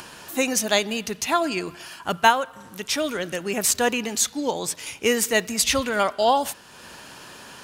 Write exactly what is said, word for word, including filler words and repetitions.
Things that I need to tell you about the children that we have studied in schools is that these children are all